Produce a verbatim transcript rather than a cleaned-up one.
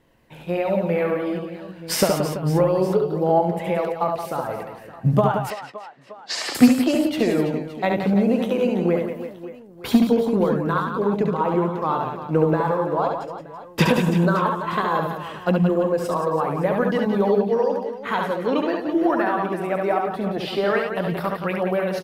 Hail Mary, some rogue long-tailed upside. But speaking to and communicating with people who are not going to buy your product no matter what does not have an enormous R O I. Never did in the old world, has a little bit more now because they have the opportunity to share it and become bring awareness